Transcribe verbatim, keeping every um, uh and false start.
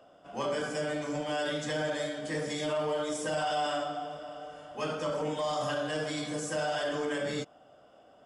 وبث منهما رجالا كثيرا ونساء واتقوا الله الذي تساءلون به